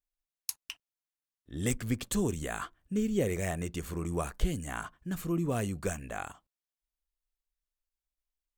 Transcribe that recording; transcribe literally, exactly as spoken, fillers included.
Lake Victoria nĩ iria rĩgayanĩtie bũrũri wa Kenya na bũrũri wa Uganda.